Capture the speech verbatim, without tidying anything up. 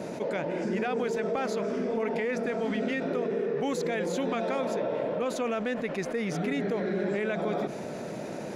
Y damos ese paso porque este movimiento busca el summa causa, no solamente que esté inscrito en la Constitución.